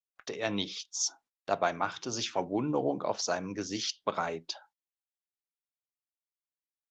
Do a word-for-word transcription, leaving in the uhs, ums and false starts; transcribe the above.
er nichts. Dabei machte sich Verwunderung auf seinem Gesicht breit.